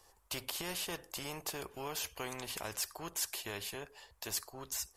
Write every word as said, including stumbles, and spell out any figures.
Die Kirche diente ursprünglich als Gutskirche des Guts